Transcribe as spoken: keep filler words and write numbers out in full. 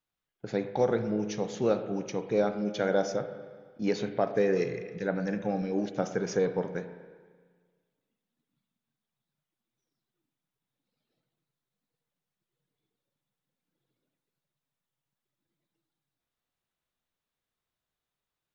Entonces ahí corres mucho, sudas mucho, quedas mucha grasa y eso es parte de, de la manera en cómo me gusta hacer ese deporte.